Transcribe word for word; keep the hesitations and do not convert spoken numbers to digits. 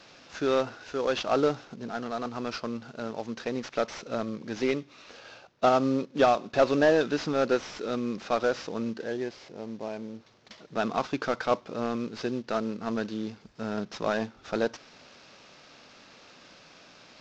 für, für euch alle. Den einen oder anderen haben wir schon äh, auf dem Trainingsplatz ähm, gesehen. Ähm, ja, personell wissen wir, dass ähm, Fares und Elias ähm, beim, beim Afrika Cup ähm, sind. Dann haben wir die äh, zwei Verletzten.